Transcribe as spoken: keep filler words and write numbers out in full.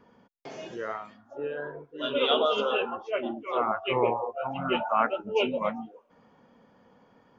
两间地震气炸锅通用闸顶经完原。